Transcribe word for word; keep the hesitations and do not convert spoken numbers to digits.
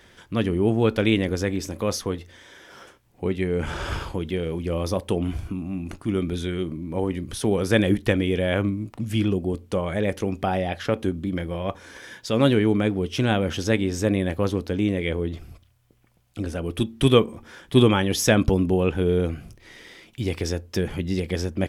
Nagyon jó volt, a lényeg az egésznek az, hogy hogy, hogy ugye az atom különböző, ahogy szól, a zene ütemére villogott a elektronpályák, stb. Meg a... Szóval nagyon jó meg volt csinálva, és az egész zenének az volt a lényege, hogy igazából tudományos szempontból igyekezett, hogy igyekezett